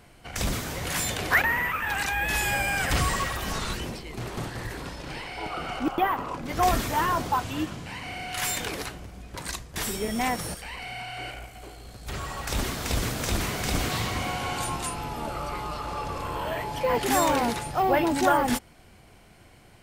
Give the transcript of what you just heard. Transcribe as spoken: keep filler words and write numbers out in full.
Yeah, you're going down, puppy. You're nasty. Oh, oh my God.